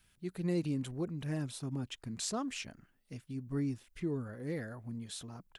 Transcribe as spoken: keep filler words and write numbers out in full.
You Canadians wouldn't have so much consumption if you breathed purer air when you slept.